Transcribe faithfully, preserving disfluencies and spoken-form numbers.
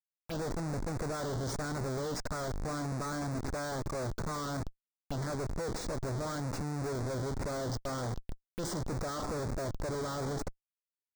Everything to think about is the sound of a race car flying by on the track, or a car, and how the pitch of the horn changes as it drives by. This is the Doppler effect that allows us